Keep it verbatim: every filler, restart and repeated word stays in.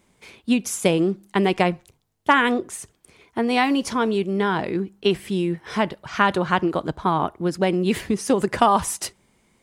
You'd sing and they go, thanks. And the only time you'd know if you had had or hadn't got the part was when you saw the cast